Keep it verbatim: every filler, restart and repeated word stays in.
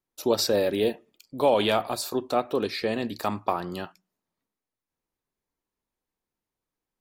Nella sua serie, Goya ha sfruttato le scene di campagna.